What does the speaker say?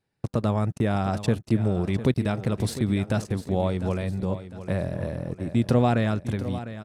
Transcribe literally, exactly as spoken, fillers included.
davanti a certi muri, poi ti dà anche la possibilità, se vuoi, volendo, eh, di, di trovare altre vie.